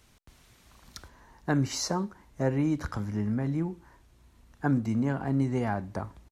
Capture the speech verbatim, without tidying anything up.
Ameksa err-iyi-d qbel lmal-iw, ad m-d-iniɣ anida iɛedda.